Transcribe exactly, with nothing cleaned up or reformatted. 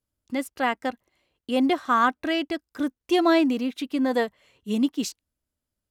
fitness tracker എൻറെ heart rate കൃത്യമായി നിരീക്ഷിക്കുന്നത് എനിക്ക് ഇഷ്ട